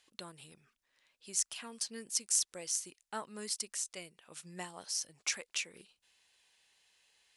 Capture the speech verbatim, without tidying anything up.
on him. His countenance expressed the utmost extent of malice and treachery.